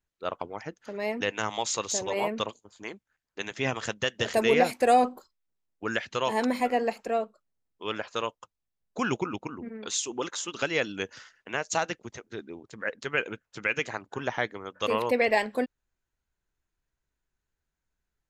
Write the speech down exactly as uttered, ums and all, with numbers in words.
ده رقم واحد. تمام. لانها موصل الصدمات. ده تمام. رقم اثنين. لان فيها مخدات طب داخليه. والاحتراق؟ والاحتراق. اهم حاجة الاحتراق. والاحتراق كله كله كله مم. السوق، بقول لك السوق غاليه ل- انها تساعدك وتبعدك عن كل حاجه من الضررات. تبعد عن كل